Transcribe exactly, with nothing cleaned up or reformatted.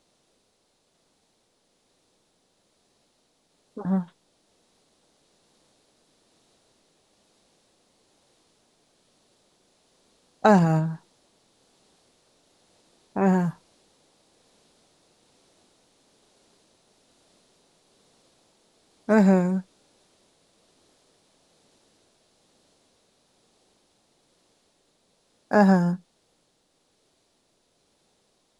Aham. Aham. Aham. Aham. Aham.